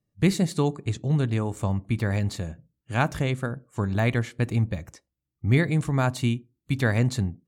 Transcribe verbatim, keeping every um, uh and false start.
Business Talk is onderdeel van Pieter Hensen, raadgever voor leiders met impact. Meer informatie pieter hensen